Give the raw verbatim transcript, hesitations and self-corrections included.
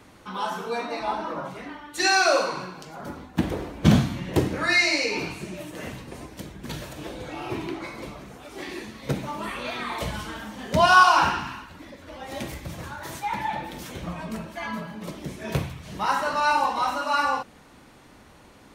Más fuerte hombro. Two. Three. One. Más abajo, más abajo.